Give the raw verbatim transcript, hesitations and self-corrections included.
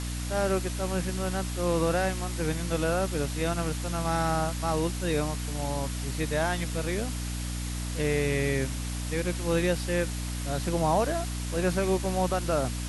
Claro que estamos diciendo en alto Doraemon, dependiendo de la edad, pero si es una persona más, más adulta, digamos como diecisiete años para arriba, eh, yo creo que podría ser, así como ahora, podría ser algo como Dandadan.